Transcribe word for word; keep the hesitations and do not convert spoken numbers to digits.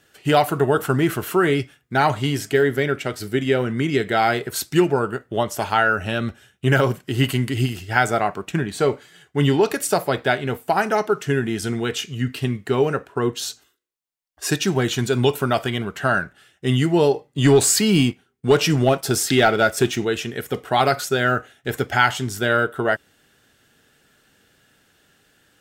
He offered to work for me for free. Now he's Gary Vaynerchuk's video and media guy. If Spielberg wants to hire him, you know, he can, he has that opportunity. So when you look at stuff like that, you know, find opportunities in which you can go and approach situations and look for nothing in return. And you will, you will see what you want to see out of that situation. If the product's there, if the passion's there, correct.